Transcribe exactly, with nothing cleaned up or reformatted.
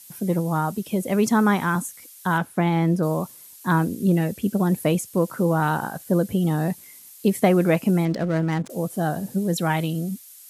for a little while, because every time I ask uh, friends or, um, you know, people on Facebook who are Filipino if they would recommend a romance author who was writing